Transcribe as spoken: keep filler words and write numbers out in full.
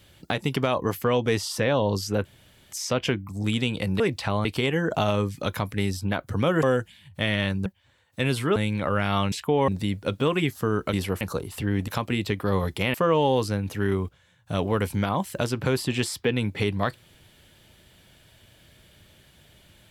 I think about referral-based sales. That's such a leading and really telling indicator of a company's net promoter score, and and is really around score the ability for these frankly through the company to grow organic referrals and through uh, word of mouth, as opposed to just spending paid marketing.